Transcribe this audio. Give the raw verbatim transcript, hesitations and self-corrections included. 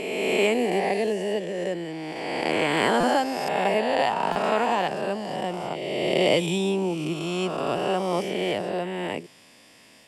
قديم وجديد وأفلام مصري أفلام